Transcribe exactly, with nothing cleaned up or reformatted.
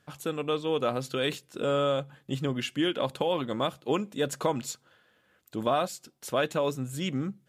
achtzehn oder so, da hast du echt äh, nicht nur gespielt, auch Tore gemacht. Und jetzt kommt's. Du warst zweitausendsieben